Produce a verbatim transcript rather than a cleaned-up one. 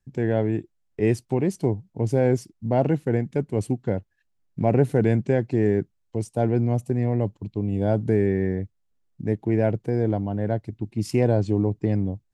Fíjate, Gaby, es por esto, o sea, es, va referente a tu azúcar, va referente a que pues tal vez no has tenido la oportunidad de, de cuidarte de la manera que tú quisieras, yo lo entiendo.